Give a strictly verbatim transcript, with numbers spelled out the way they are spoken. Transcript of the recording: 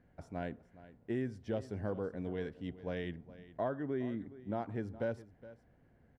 last night is Justin Herbert and the way that he played. Arguably not his best